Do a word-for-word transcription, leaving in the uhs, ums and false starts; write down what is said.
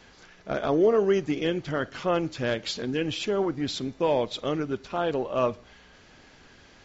I, I want to read the entire context and then share with you some thoughts under the title of